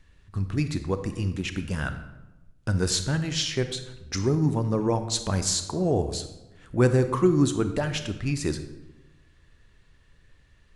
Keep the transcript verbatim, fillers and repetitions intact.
completed what the English began, and the Spanish ships drove on the rocks by scores, where their crews were dashed to pieces.